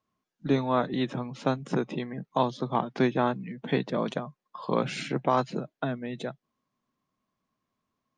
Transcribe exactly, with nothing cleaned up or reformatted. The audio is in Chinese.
另外亦曾三次提名奥斯卡最佳女配角奖和十八次艾美奖。